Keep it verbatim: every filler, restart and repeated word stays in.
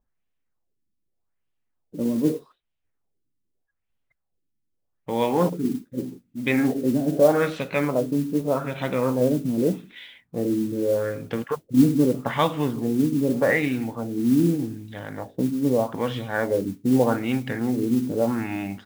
هو بص هو بص بالنسبة إذا أنا بس أكمل عشان تشوف آخر حاجة أقولها لك معلش. ال- أنت بتقول بالنسبة للتحفظ بالنسبة لباقي المغنيين، يعني عشان دي ما تعتبرش حاجة، دي في مغنيين تانيين بيقولوا كلام